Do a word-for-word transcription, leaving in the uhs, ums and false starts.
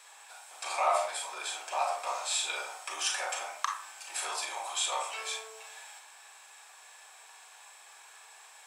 De begrafenis van deze platenbaas uh, Bruce Caplan, die veel te jong gestorven is.